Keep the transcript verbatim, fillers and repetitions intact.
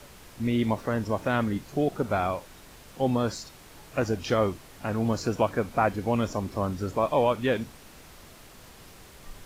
me, my friends, my family talk about almost as a joke and almost as like a badge of honor sometimes. It's like, oh yeah,